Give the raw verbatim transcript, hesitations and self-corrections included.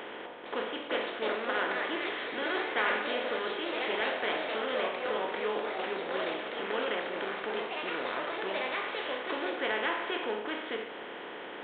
così performanti, nonostante insomma tensione al pezzo non è proprio più buonissimo, lo reputo un pochettino alto. Comunque ragazze, con questo